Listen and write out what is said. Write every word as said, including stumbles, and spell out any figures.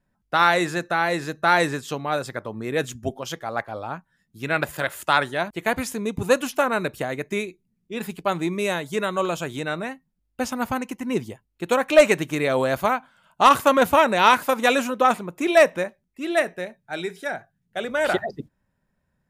Τάιζε, τάιζε, τάιζε τις ομάδες εκατομμύρια, τις μπούκωσε καλά-καλά. Γίνανε θρεφτάρια και κάποια στιγμή που δεν τους στάνανε πια, γιατί ήρθε και η πανδημία, γίνανε όλα όσα γίνανε, πέσαν να φάνε και την ίδια. Και τώρα κλαίγεται η κυρία UEFA. Αχ, θα με φάνε, αχ, θα διαλύσουν το άθλημα. Τι λέτε, τι λέτε, αλήθεια. Καλημέρα.